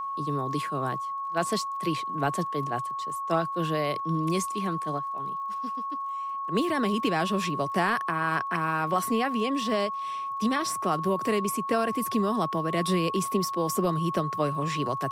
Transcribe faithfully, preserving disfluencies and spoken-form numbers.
ideme oddychovať. dvadsaťtri, dvadsaťpäť, dvadsaťšesť. To akože nestíham telefóny. My hráme hity vášho života a, a vlastne ja viem, že ty máš skladbu, o ktorej by si teoreticky mohla povedať, že je istým spôsobom hitom tvojho života.